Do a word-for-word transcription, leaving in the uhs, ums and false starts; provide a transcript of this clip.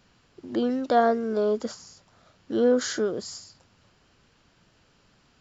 Linda needs new shoes.